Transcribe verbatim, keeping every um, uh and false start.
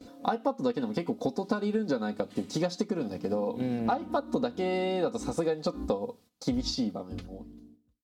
iPad だけでも結構事足りるんじゃないかっていう気がしてくるんだけど、うん、iPad だけだとさすがにちょっと厳しい場面も多い。